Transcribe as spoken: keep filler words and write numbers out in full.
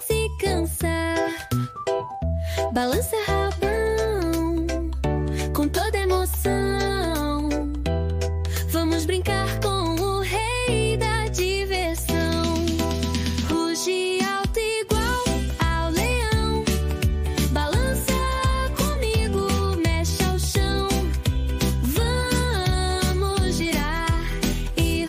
Se cansar, balança rabão com toda emoção. Vamos brincar com o rei da diversão. Ruge alto igual ao leão, balança comigo, mexe ao chão. Vamos girar e